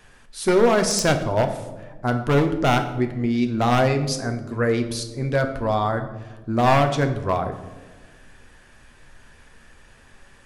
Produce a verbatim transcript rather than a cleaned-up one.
So I set off, and brought back with me limes and grapes in their prime, large and ripe.